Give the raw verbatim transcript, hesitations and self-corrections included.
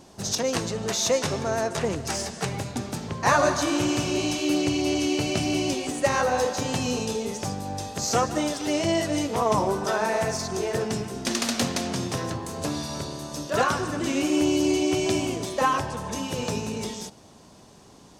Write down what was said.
It's changing the shape of my face. Allergies, allergies. Something's living on my skin. Doctor, please, doctor, please.